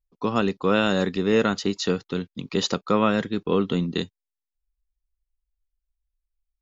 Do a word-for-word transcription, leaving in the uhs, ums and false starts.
Kohaliku aja järgi veerand seitse õhtul ning kestab kava järgi pool tundi.